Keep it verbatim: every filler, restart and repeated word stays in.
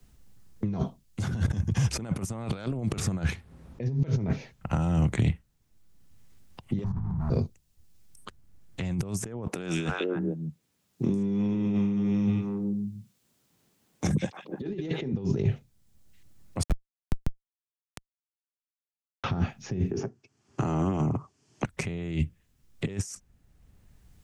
No. ¿Es una persona real o un personaje? Es un personaje. Ah, ok. Y ¿en dos D o tres D? Mm, yo diría que en dos D. Ajá, sí, exacto. Ah, ok. Es